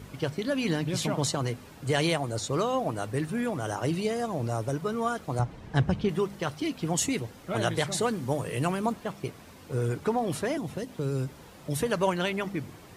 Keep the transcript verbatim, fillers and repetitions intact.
du quartier de la ville hein, qui sûr. sont concernés. Derrière, on a Solor, on a Bellevue, on a La Rivière, on a Val-Benoît, on a un paquet d'autres quartiers qui vont suivre. Ouais, on a Personne, bon, énormément de quartiers. Euh, comment on fait, en fait euh, On fait d'abord une réunion publique.